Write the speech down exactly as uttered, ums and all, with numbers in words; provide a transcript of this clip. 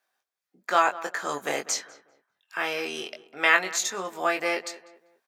got the COVID. I managed to avoid it